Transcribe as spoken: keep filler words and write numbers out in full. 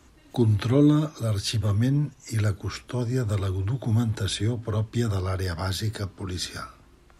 Controla l'arxivament i la custòdia de la documentació pròpia de l'Àrea Bàsica Policial.